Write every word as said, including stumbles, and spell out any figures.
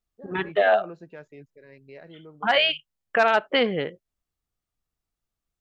यार but media वालों से क्या सेल्स कराएंगे यार ये लोग, भाई बताओ। कराते हैं।